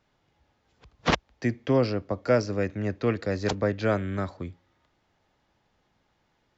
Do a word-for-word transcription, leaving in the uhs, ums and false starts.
ты тоже показывает мне только азербайджан нахуй